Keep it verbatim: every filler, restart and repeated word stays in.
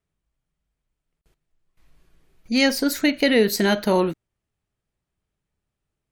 Jesus skickade ut sina tolv